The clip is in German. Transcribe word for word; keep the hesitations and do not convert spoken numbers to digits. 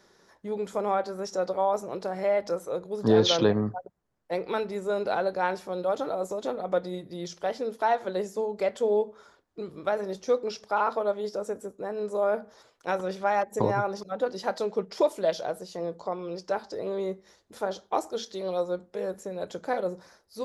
Jugend von heute sich da draußen unterhält, das äh, gruselt Ja, einen ist dann. schlimm. Denkt man, die sind alle gar nicht von Deutschland, aus Deutschland, aber die, die sprechen freiwillig so Ghetto, hm, weiß ich nicht, Türkensprache oder wie ich das jetzt, jetzt nennen soll. Also ich war ja zehn Oh, Jahre nicht mehr dort. Ich hatte einen Kulturflash, als ich hingekommen bin. Ich dachte irgendwie, ich bin falsch ausgestiegen oder so, ich bin jetzt hier in der Türkei oder so.